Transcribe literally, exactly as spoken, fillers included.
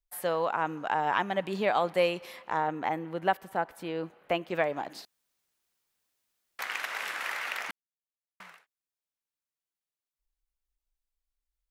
So um, uh, I'm going to be here all day um, and would love to talk to you. Thank you very much.